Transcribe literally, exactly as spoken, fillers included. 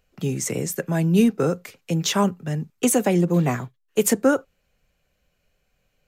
news is that my new book, Enchantment, is available now. It's a book